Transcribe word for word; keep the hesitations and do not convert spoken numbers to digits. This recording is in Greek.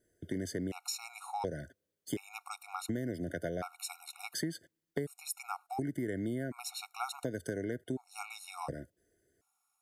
ότι είναι σε μια ξένη χώρα και είναι προετοιμασμένος να καταλάβει ξένες λέξεις, πέφτει στην απόλυτη ηρεμία μέσα σε κλάσματα δευτερολέπτου για λίγη ώρα.